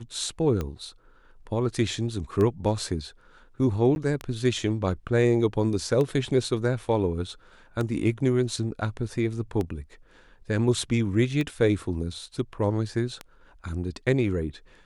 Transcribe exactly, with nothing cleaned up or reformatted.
spoils, politicians and corrupt bosses who hold their position by playing upon the selfishness of their followers and the ignorance and apathy of the public. There must be rigid faithfulness to promises and, at any rate,